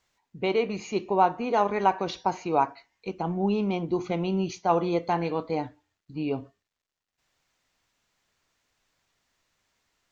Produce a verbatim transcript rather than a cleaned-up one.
Berebizikoak dira horrelako espazioak, eta mugimendu feminista horietan egotea, dio.